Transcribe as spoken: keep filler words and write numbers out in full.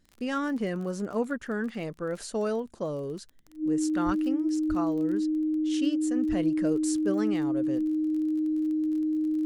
Beyond him was an overturned hamper of soiled clothes, with stockings, collars, sheets, and petticoats spilling out of it.